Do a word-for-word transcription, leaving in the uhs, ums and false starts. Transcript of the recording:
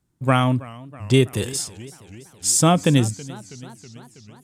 Brown did this. Something is